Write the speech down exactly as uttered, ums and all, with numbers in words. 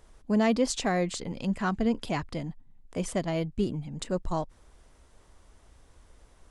When I discharged an incompetent captain, they said I had beaten him to a pulp.